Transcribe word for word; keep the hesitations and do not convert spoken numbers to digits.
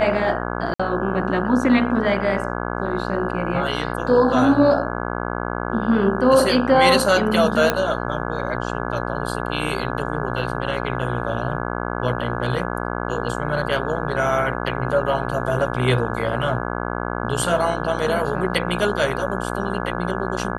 जाएगा, मतलब वो सिलेक्ट हो जाएगा इस पोजीशन के लिए। हाँ, ये तो तो होता हम है। हम्म तो जैसे एक मेरे साथ क्या होता जो है ना, मैं आपको एक्चुअली बताता हूँ। जैसे कि इंटरव्यू होता है, जैसे मेरा एक इंटरव्यू था बहुत टाइम पहले। तो उसमें मेरा क्या हुआ, मेरा टेक्निकल राउंड था, पहला क्लियर हो गया है ना। दूसरा राउंड था मेरा, वो अच्छा भी टेक्निकल का ही था, बट उसने मुझे टेक्निकल का क्वेश्चन